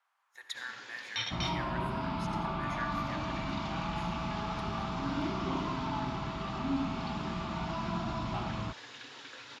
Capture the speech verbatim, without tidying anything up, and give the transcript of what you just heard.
The term measure here refers to the measured theoretical